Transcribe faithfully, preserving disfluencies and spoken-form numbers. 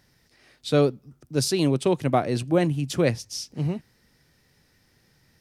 So the scene we're talking about is when he twists. Mm-hmm.